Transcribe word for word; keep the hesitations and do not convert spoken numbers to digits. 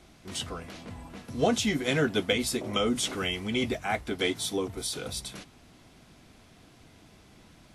screen. Once you've entered the basic mode screen, we need to activate Slope Assist.